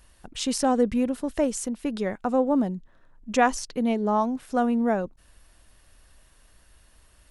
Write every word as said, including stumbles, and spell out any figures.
She saw the beautiful face and figure of a woman, dressed in a long flowing robe.